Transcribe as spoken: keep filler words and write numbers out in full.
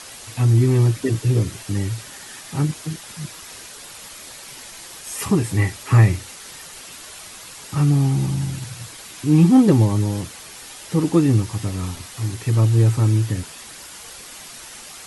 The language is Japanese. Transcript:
あの、有名なテテロですね。あのそうですね。はい。あの日本でもあの、トルコ人の方が、あの、ケバブ屋さんみたいな